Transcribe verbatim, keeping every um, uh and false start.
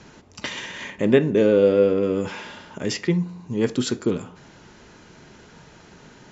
and then the ice cream you have to circle ah